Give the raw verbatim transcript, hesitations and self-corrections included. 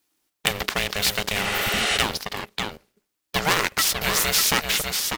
In the previous video, I posted a The rocks of this sex.